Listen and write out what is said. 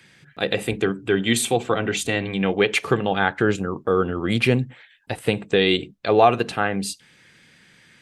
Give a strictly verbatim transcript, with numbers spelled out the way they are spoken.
I, I think they're they're useful for understanding, you know, which criminal actors are, are in a region. I think they a lot of the times